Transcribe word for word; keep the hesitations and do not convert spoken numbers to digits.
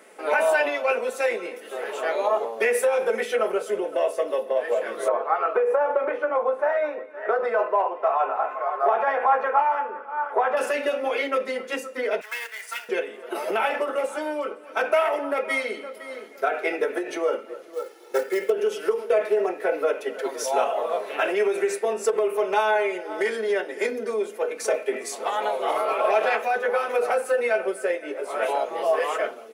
Hassani wal Husayni. They serve the mission of Rasulullah sallallahu alaihi wasallam. They serve the mission of Hussein radiyallahu ta'ala. Khwaja Khwaja Khan, Khwaja Sayyid Mu'inuddin Chisti Ajmeri Sanjari, Naibul Rasul, Ata'un Nabi. That individual, the people just looked at him and converted to Islam. And he was responsible for nine million Hindus for accepting Islam. Khwaja Khwaja Khan was Hassani and Husayni as well.